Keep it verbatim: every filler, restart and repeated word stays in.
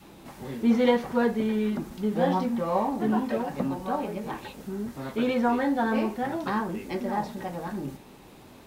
Les élèves quoi? Des, des vaches, des moutons? Des moutons, des moutons et des vaches. Mmh. Et ils les emmènent dans la montagne? Ah oui, maintenant, à Santa Giovanni.